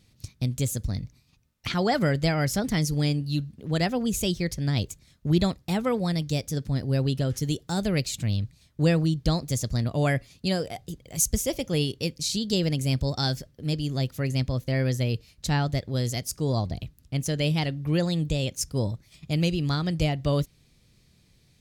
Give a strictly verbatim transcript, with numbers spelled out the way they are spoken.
and discipline. However, there are sometimes when you, whatever we say here tonight, we don't ever want to get to the point where we go to the other extreme, where we don't discipline, or, you know, specifically, it, she gave an example of maybe, like, for example, if there was a child that was at school all day, and so they had a grilling day at school, and maybe mom and dad both